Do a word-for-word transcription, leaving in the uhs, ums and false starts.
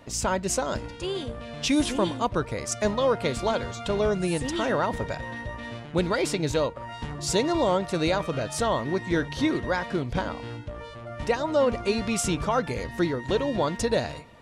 side to side. D. Choose D. from uppercase and lowercase letters to learn the C. entire alphabet. When racing is over, sing along to the alphabet song with your cute raccoon pal. Download A B C Card Game for your little one today.